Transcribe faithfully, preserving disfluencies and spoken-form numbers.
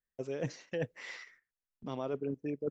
से हमारे प्रिंसिपल